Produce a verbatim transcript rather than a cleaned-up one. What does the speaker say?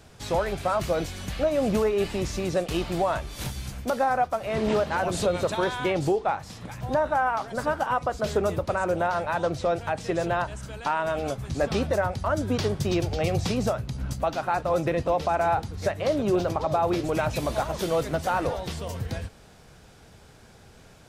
Soaring Falcons ngayong U A A P Season eighty-one. Magharap ang M U at Adamson sa first game bukas. Naka, nakakaapat na sunod na panalo na ang Adamson at sila na ang natitirang unbeaten team ngayong season. Pagkakataon din ito para sa M U na makabawi mula sa magkakasunod na talo.